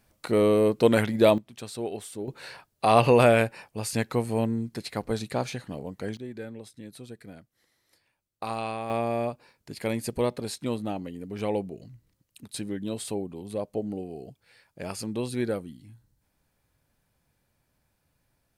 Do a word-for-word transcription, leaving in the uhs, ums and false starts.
to nehlídám tu časovou osu, ale vlastně jako on teďka úplně říká všechno. On každý den vlastně něco řekne. A teďka není se podat trestní oznámení nebo žalobu u civilního soudu za pomluvu. A já jsem dost zvědavý,